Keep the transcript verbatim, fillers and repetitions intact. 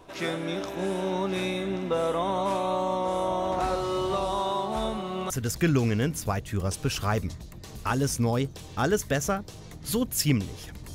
که میخونیم برا des gelungenen Zweitürers beschreiben. Alles neu, alles besser? So ziemlich.